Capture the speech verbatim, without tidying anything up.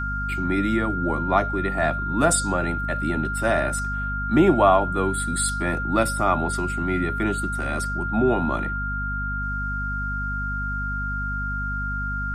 social media were likely to have less money at the end of the task. Meanwhile, those who spent less time on social media finished the task with more money.